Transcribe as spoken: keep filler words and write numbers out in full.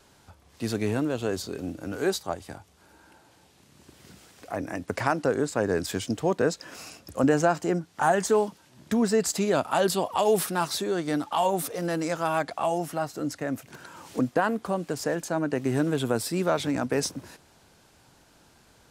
Dieser Gehirnwäscher ist ein, ein Österreicher. Ein, ein bekannter Österreicher, der inzwischen tot ist. Und er sagt ihm, also, du sitzt hier, also auf nach Syrien, auf in den Irak, auf, lasst uns kämpfen. Und dann kommt das Seltsame der Gehirnwäsche, was Sie wahrscheinlich am besten